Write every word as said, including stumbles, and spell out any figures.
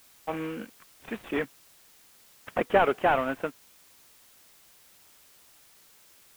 Um, sì, sì, è chiaro, è chiaro, nel senso